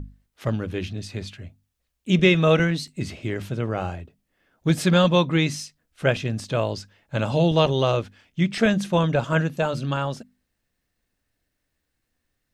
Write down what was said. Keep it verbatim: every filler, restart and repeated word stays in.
from Revisionist History. eBay Motors is here for the ride. With some elbow grease, fresh installs, and a whole lot of love, you transformed one hundred thousand miles